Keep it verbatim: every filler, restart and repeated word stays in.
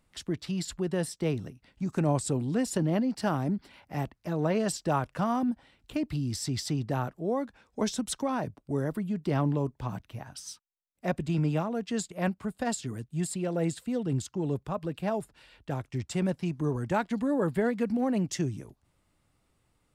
expertise with us daily. You can also listen anytime at laist dot com, k p e c c dot org, or subscribe wherever you download podcasts. Epidemiologist and professor at U C L A's Fielding School of Public Health, Doctor Timothy Brewer. Doctor Brewer, very good morning to you.